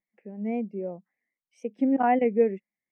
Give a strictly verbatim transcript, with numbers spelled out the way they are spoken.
yapıyor, ne ediyor, işte kimlerle görüş